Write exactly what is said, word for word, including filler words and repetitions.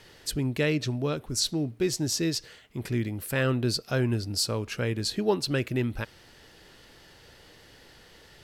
to engage and work with small businesses, including founders, owners and sole traders who want to make an impact.